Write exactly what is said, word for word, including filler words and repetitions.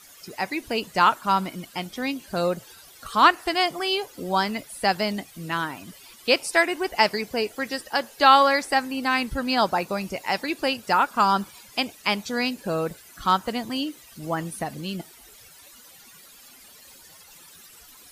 to every plate dot com and entering code confidently one seven nine. Get started with EveryPlate for just one dollar and seventy-nine cents per meal by going to every plate dot com and entering code confidently one seventy-nine.